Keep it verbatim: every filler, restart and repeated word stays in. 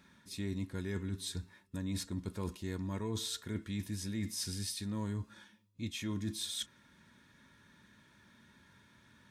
Тени колеблются на низком потолке, мороз скрипит и злится за стеною, и чудится,